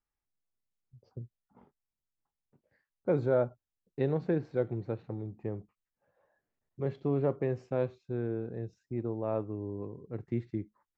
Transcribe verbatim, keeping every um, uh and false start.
Sim. Por acaso já, eu não sei se já começaste há muito tempo, mas tu já pensaste em seguir o lado artístico?